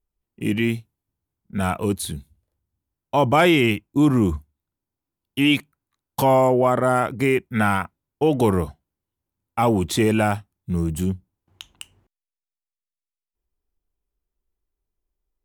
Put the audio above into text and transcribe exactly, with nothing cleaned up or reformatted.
iri na otu. Ọ baghị uru ịkọwara gị na ụgụrụ awụchiela n'uju.